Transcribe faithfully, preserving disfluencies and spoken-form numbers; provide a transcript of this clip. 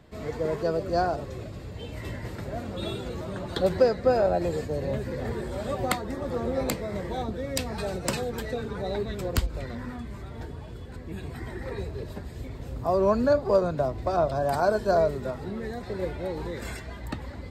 வைக்க வைக்க வைக்கியா எப்போ எப்போ வேலையை கொடுத்தாரு அவர் ஒன்றே போதும்டாப்பா வேறு யாரும் தேவைதான்